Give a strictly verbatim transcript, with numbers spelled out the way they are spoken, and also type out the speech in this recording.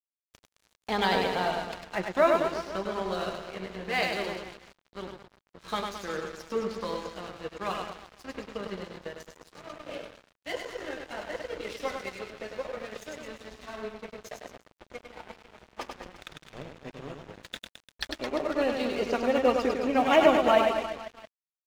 And I uh, I froze a little uh, in, in a bag, little little hunks or spoonfuls of the broth, so we can put it in the vegetables. Okay, this is going to uh, this is going to be a short video because what we're going to show you is just how we pick it up. Okay, what we're going to do is I'm going to go through. You know, I don't like